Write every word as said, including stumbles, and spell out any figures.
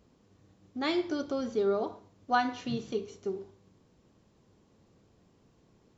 nine two two zero one three six two